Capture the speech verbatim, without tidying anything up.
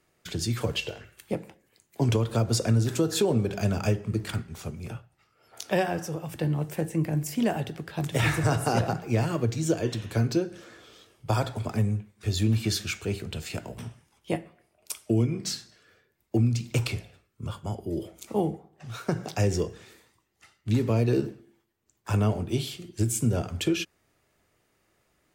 Schleswig-Holstein. Yep. Und dort gab es eine Situation mit einer alten Bekannten von mir. Also auf der Nordpfalz sind ganz viele alte Bekannte von Sebastian. Ja, aber diese alte Bekannte bat um ein persönliches Gespräch unter vier Augen. Ja. Und um die Ecke. Mach mal O. Oh. Also, wir beide, Anna und ich, sitzen da am Tisch.